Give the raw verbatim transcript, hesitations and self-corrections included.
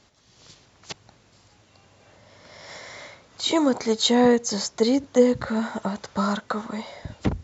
чем отличается стрит дека от парковой